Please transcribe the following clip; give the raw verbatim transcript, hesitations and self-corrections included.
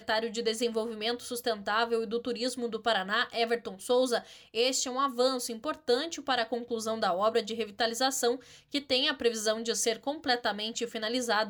secretário de Desenvolvimento Sustentável e do Turismo do Paraná, Everton Souza, este é um avanço importante para a conclusão da obra de revitalização, que tem a previsão de ser completamente finalizada